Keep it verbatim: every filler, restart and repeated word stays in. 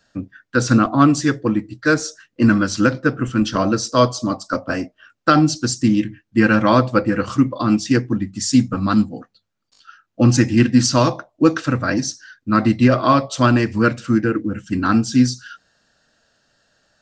tussen 'n A N C-politikus en 'n mislukte provinsiale staatsmaatskappy, tans bestuur deur 'n raad wat deur 'n groep A N C-politici beman word. Ons het hierdie saak ook verwys na die D A Tshwane woordvoerder oor finansies